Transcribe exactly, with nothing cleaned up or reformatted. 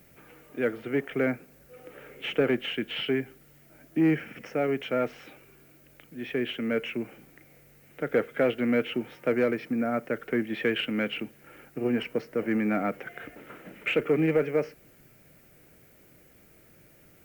jak zwykle cztery trzy trzy i cały czas w dzisiejszym meczu, tak jak w każdym meczu, stawialiśmy na atak, to i w dzisiejszym meczu również postawimy na atak. Przekonywać was